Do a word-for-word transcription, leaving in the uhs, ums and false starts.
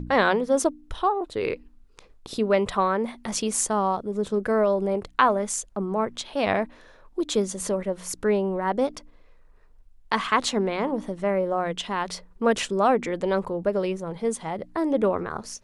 And there's a party," he went on as he saw the little girl named Alice, a March hare, which is a sort of spring rabbit, a Hatcher man with a very large hat, much larger than Uncle Wiggily's on his head, and a Dormouse.